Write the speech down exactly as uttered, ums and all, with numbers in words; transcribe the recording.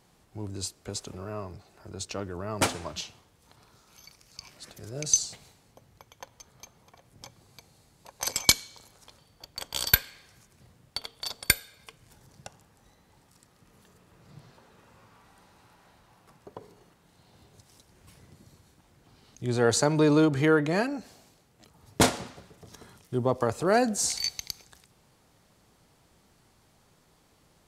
move this piston around, or this jug around too much. So let's do this. Use our assembly lube here again. Lube up our threads.